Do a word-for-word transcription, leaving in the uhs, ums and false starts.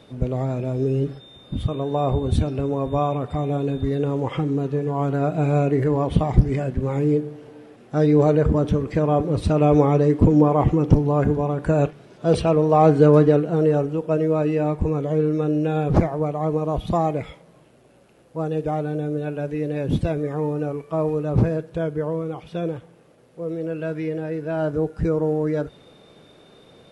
رب العالمين، صلى الله وسلم وبارك على نبينا محمد وعلى آله وصحبه أجمعين. أيها الإخوة الكرام، السلام عليكم ورحمة الله وبركاته. أسأل الله عز وجل أن يرزقني وإياكم العلم النافع والعمل الصالح، وأن يجعلنا من الذين يستمعون القول فيتبعون أحسنه، ومن الذين إذا ذكروا يذكرون.